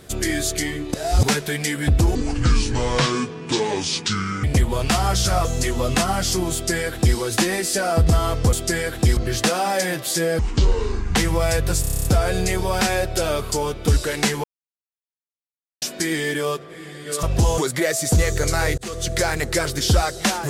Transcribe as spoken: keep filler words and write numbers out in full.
списки, в этой не ведут, не знает тоски. Нива наша, Нива наш успех, Нива здесь одна поспех, не убеждает всех. Нива это сталь, Нива это ход, только Нива вперед. Сквозь грязь и снег она идет, чеканя каждый шаг.